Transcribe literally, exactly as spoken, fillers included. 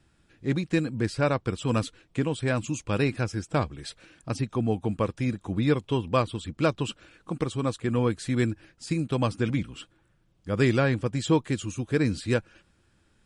Eviten besar a personas que no sean sus parejas estables, así como compartir cubiertos, vasos y platos con personas que no exhiben síntomas del virus. Gadela enfatizó que su sugerencia